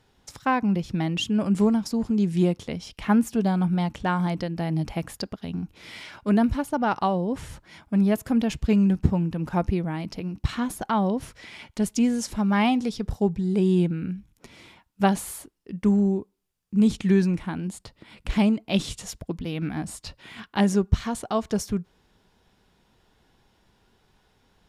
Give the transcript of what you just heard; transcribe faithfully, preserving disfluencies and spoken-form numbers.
Fragen dich Menschen und wonach suchen die wirklich? Kannst du da noch mehr Klarheit in deine Texte bringen? Und dann pass aber auf, und jetzt kommt der springende Punkt im Copywriting, pass auf, dass dieses vermeintliche Problem, was du nicht lösen kannst, kein echtes Problem ist. Also pass auf, dass du